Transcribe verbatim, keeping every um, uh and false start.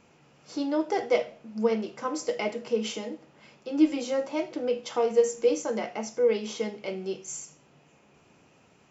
he noted that when it comes to education individual tend to make choices based on their aspiration and needs